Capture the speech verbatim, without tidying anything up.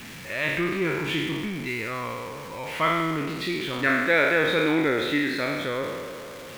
at du lige har kunne se forbi det og, og fange nogle af de ting, som... Jamen, der, der er så nogen, der siger det samme til os.